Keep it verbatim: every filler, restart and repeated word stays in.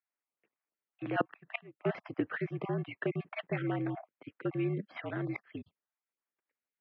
Il a occupé le poste de président du comité permanent des communes sur l'industrie.